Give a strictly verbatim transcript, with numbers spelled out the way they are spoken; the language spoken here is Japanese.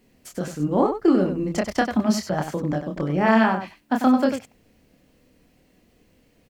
ちょっとすごくめちゃくちゃ楽しく遊んだことや、まあ、その時